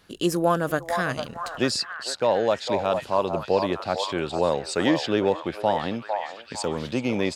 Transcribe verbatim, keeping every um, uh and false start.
is one of a kind. This skull actually had part of the body attached to it as well. So usually what we find is that when we're digging these